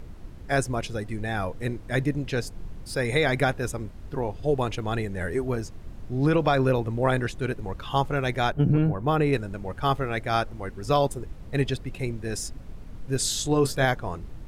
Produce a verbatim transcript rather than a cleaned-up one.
as much as I do now. And I didn't just say, hey, I got this, I'm throw a whole bunch of money in there. It was little by little. The more I understood it, the more confident I got, mm-hmm. the more money, and then the more confident I got, the more results, and, and it just became this this slow stack on